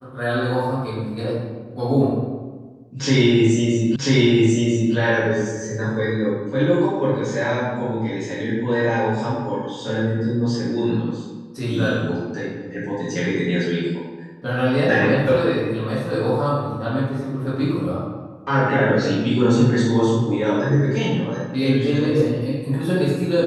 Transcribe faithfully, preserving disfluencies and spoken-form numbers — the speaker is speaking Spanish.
real de Gohan que ni siquiera es Goku. Sí, sí, sí, sí, sí, sí, claro, pues esa escena fue, lo, fue loco porque, o sea, como que le salió el poder a Gohan por solamente unos segundos Sí, y claro. puta, y el potencial que tenía su hijo. Pero en realidad el Dale, maestro de, el maestro de Gohan originalmente siempre fue Piccolo, ¿ah? ah, claro, sí, Piccolo siempre estuvo a su cuidado desde pequeño, desde Y pequeño el, estuvo el- ahí. el- incluso el estilo de